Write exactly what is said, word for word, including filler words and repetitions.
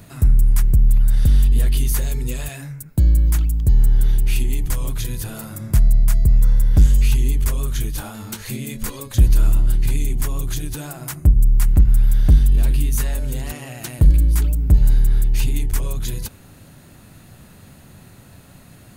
Jaki ze mnie hipokryta, hipokryta, hipokryta, hipokryta. Jaki ze mnie hipokryta.